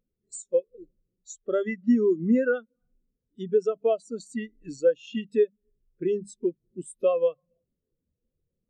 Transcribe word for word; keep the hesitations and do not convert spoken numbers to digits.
справедливого мира и безопасности и защите принципов устава